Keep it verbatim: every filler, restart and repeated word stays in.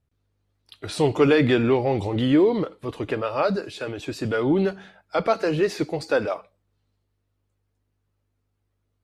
Son collègue Laurent Grandguillaume, votre camarade, cher monsieur Sebaoun, a partagé ce constat-là.